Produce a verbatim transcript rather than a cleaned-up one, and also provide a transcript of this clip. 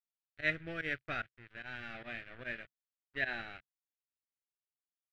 Es muy fácil. Ah, bueno, bueno. Ya.